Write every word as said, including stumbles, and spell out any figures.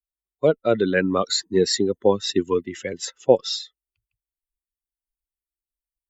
What are the landmarks near Singapore Civil Defence Force?